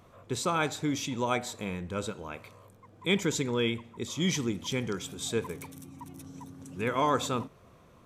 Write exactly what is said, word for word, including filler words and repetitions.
decides who she likes and doesn't like. Interestingly, it's usually gender specific. There are some